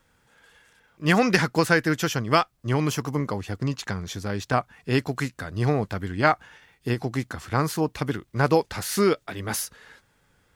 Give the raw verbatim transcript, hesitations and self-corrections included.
日本で発行されている著書には、日本の食文化をひゃくにちかん取材した英国一家日本を食べるや英国一家フランスを食べるなど多数あります。